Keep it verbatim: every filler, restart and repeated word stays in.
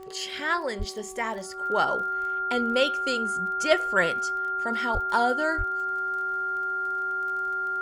challenge the status quo and make things different from how other